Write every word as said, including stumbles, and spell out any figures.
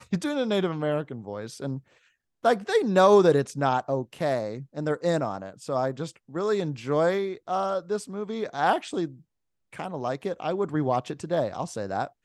he's doing a Native American voice, and like they know that it's not okay and they're in on it. So I just really enjoy uh, this movie. I actually kind of like it. I would rewatch it today. I'll say that.